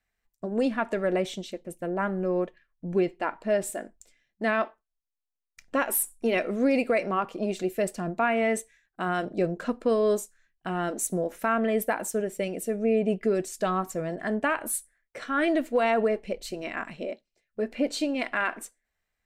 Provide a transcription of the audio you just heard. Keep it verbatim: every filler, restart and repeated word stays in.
And we have the relationship as the landlord with that person. Now, that's, you know, a really great market, usually first-time buyers, um, young couples, um, small families, that sort of thing. It's a really good starter. And, and that's kind of where we're pitching it at here. We're pitching it at